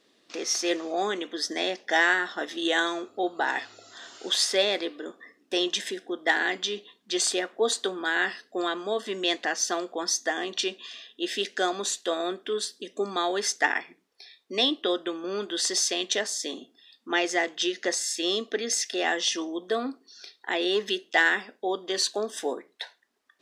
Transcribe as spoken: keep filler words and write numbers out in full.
descer no ônibus, né, carro, avião ou barco. O cérebro tem dificuldade de se acostumar com a movimentação constante e ficamos tontos e com mal-estar. Nem todo mundo se sente assim, mas há dicas simples que ajudam a evitar o desconforto.